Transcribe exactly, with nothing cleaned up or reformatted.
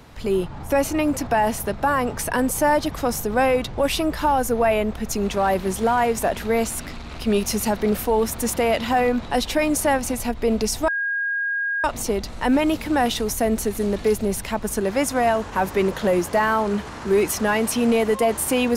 threatening to burst the banks and surge across the road, washing cars away and putting drivers' lives at risk. Commuters have been forced to stay at home as train services have been disrupted, and many commercial centres in the business capital of Israel have been closed down. Route nineteen near the Dead Sea was